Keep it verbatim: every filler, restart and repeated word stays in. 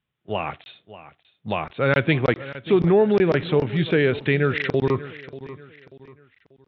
Lots, lots, lots. And I think like, so normally like, so if you say a Stayner shoulder,